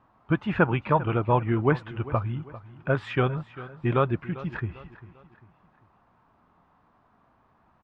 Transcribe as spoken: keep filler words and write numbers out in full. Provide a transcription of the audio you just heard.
Petit fabricant de la banlieue ouest de Paris, Alcyon est l'un des plus titrés.